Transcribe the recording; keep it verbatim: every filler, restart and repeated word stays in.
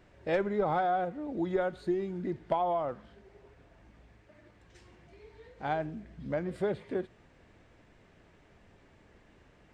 Everywhere we are seeing the power and manifested